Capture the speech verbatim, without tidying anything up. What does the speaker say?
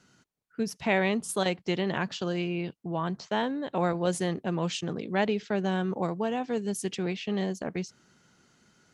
whose parents like didn't actually want them or wasn't emotionally ready for them or whatever the situation is. Every